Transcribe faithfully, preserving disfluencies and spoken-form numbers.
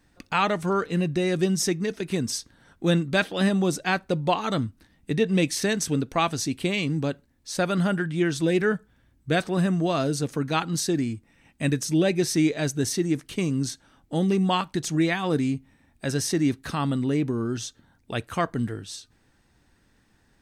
out of her in a day of insignificance, when Bethlehem was at the bottom. It didn't make sense when the prophecy came, but seven hundred years later, Bethlehem was a forgotten city, and its legacy as the city of kings only mocked its reality as a city of common laborers like carpenters.